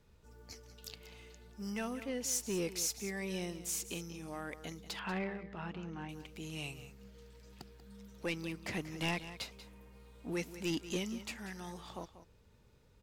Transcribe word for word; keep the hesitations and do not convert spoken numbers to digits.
Notice the experience in your entire body-mind being when you connect with the internal whole.